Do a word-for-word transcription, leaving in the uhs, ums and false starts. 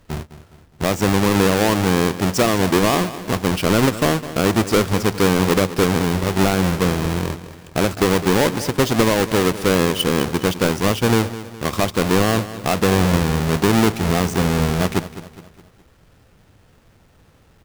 ואז הם אומרים לי, ירון, תמצא לנו דירה, אנחנו נשלם לך. הייתי צריך לעשות עבודת רגליים והלכת לראות דירות. בסופו של דבר אותו רופא שביקש את העזרה שלי, רכש את הדירה, עד היום יודעים לי, כי מאז רק